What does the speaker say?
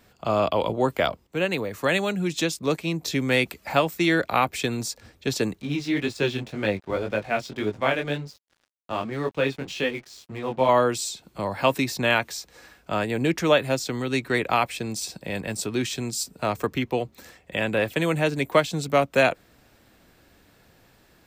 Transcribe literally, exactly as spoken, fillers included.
uh, a, a workout. But anyway, for anyone who's just looking to make healthier options, just an easier decision to make, whether that has to do with vitamins, uh, meal replacement shakes, meal bars, or healthy snacks, Uh, you know, Nutrilite has some really great options and, and solutions uh, for people. And uh, if anyone has any questions about that,